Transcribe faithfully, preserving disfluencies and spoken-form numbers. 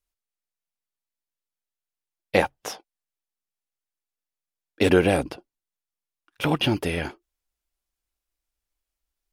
ett. Är du rädd? Klart jag inte är.